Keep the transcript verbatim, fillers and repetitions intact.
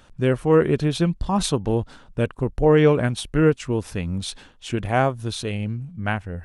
Therefore it is impossible that corporeal and spiritual things should have the same matter.